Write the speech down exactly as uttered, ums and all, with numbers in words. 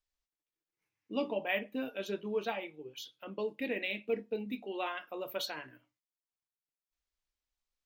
La coberta és a dues aigües, amb el carener perpendicular a la façana.